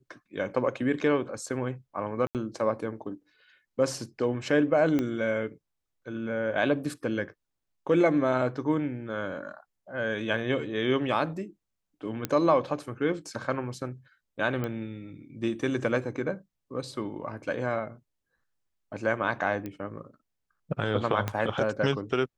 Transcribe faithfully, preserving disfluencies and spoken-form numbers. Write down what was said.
يعني طبق كبير كده، وتقسمه ايه على مدار السبع ايام كله. بس تقوم شايل بقى ال- العلب دي في التلاجة. كل لما تكون آه، آه، يعني يو- يوم يعدي، تقوم مطلع وتحط في الميكرويف، تسخنه مثلا يعني من دقيقتين لتلاتة كده بس، وهتلاقيها هتلاقيها معاك عادي، فاهم؟ ايوه تاخدها معاك فاهم. في حتة حته ميل تاكل. بريب